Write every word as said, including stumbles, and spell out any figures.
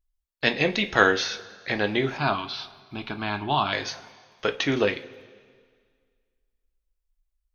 An empty purse and a new house make a man wise, but too late.